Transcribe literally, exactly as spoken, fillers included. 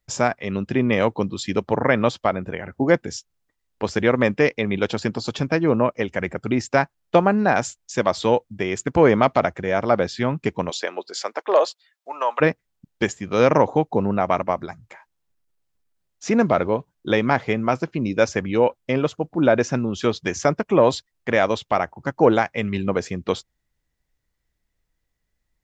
en un trineo conducido por renos para entregar juguetes. Posteriormente, en mil ochocientos ochenta y uno, el caricaturista Thomas Nast se basó de este poema para crear la versión que conocemos de Santa Claus, un hombre vestido de rojo con una barba blanca. Sin embargo, la imagen más definida se vio en los populares anuncios de Santa Claus creados para Coca-Cola en mil novecientos